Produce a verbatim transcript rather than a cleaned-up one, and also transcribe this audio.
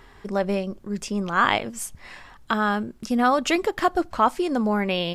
living routine lives. Um, you know, drink a cup of coffee in the morning.